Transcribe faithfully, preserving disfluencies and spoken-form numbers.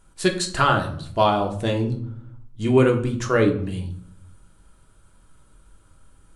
Six times, vile thing, you would have betrayed me.